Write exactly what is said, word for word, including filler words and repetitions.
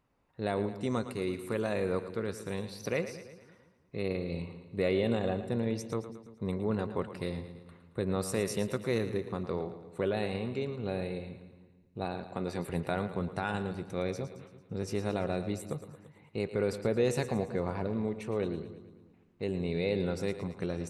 La última que vi fue la de Doctor Strange tres. Eh, de ahí en adelante no he visto ninguna porque, pues no sé, siento que desde cuando fue la de Endgame, la de la, cuando se enfrentaron con Thanos y todo eso, no sé si esa la habrás visto, eh, pero después de esa como que bajaron mucho el, el nivel, no sé, como que las